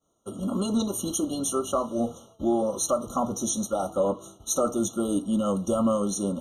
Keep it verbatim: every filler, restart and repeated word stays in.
You know, maybe in the future, Games Workshop will will start the competitions back up, start those great, you know, demos and